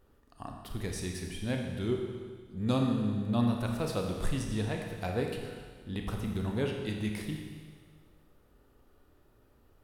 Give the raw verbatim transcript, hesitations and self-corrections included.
un truc assez exceptionnel de non, non-interface, enfin de prise directe avec les pratiques de langage et d'écrit